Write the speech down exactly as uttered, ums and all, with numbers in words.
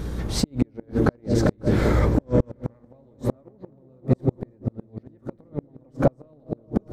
Сеге же корейской прорвалось наружу, было письмо передано его жене, в котором он рассказал